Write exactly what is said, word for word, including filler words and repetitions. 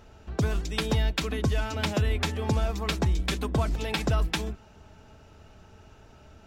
ਫਿਰਦੀਆਂ ਕੁੜੇ ਜਾਣ ਹਰੇਕ ਜੋ ਮਹਿਫਲ ਦੀ ਕਿਤੋਂ ਪੱਟ ਲੈਂਗੀ ਦੱਸ ਤੂੰ